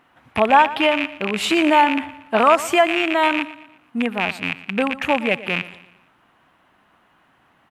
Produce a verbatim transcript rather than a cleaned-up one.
Polakiem, Rusinem, Rosjaninem, nieważne, był człowiekiem.